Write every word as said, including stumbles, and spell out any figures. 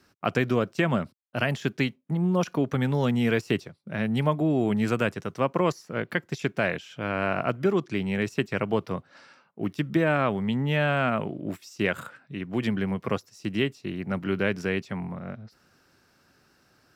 отойду от темы. Раньше ты немножко упомянула нейросети. Не могу не задать этот вопрос. Как ты считаешь, отберут ли нейросети работу у тебя, у меня, у всех? И будем ли мы просто сидеть и наблюдать за этим?